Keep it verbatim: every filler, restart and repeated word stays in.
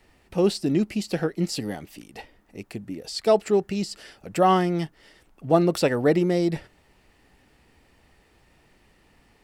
post a new piece to her Instagram feed. It could be a sculptural piece, a drawing. One looks like a ready-made.